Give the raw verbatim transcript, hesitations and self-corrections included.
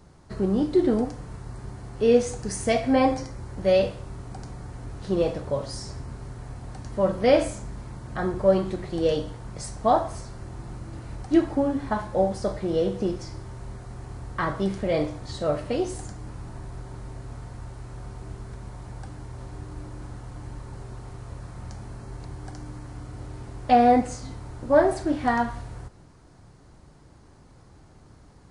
What we need to do is to segment the kinetocourse. For this, I'm going to create spots. You could have also created a different surface. And once we have